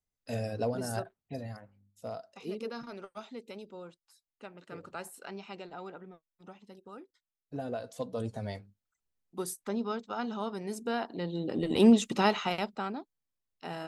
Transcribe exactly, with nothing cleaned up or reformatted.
آه لو انا بالظبط. كده يعني احنا فايه. كده هنروح للتاني بارت. كمل كمل، كنت عايز تسألني حاجة الأول قبل ما نروح لتاني بارت. لا لا، اتفضلي. تمام. بص، تاني بارت بقى اللي هو بالنسبة لل... للإنجليش بتاع الحياة بتاعنا.